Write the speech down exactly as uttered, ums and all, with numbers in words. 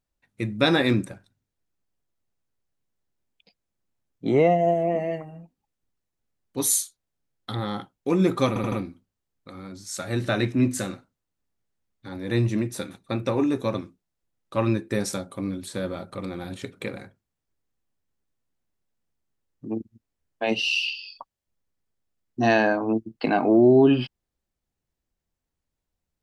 اتبنى امتى؟ ياه. بص، آه قول لي قرن. آه سهلت عليك مية سنة، يعني رينج مية سنة، فانت قول لي قرن. القرن التاسع، القرن السابع، القرن العاشر كده يعني. ماشي. آه، ممكن أقول